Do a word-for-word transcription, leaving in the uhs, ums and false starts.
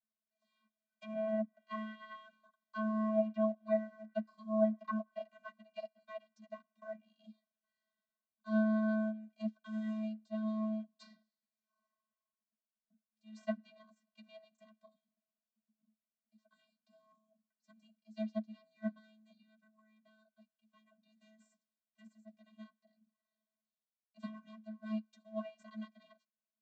I don't wear the collared outfit if I'm gonna get invited to that party. Um, if I don't do something else, give me an example. If I don't, something, is there something on your mind that you ever worry about? Like, if I don't do this, this isn't gonna happen. If I don't have the right toys, I'm not gonna have